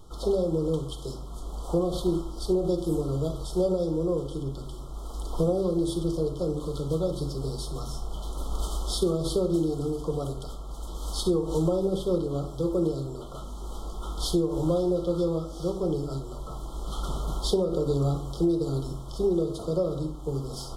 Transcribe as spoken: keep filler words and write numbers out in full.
しないものを着て、殺し死ぬべき者が死なないものを着るとき、このように記された御言葉が実現します。死は勝利に飲み込まれた。死よ、お前の勝利はどこにあるのか。死よ、お前の棘はどこにあるのか。死の棘は罪であり、罪の力は律法です。